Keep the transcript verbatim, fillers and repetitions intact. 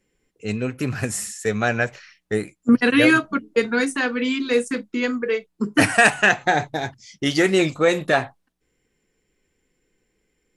en últimas semanas. Eh, Me río ya... porque no es abril, es septiembre. Y yo ni en cuenta.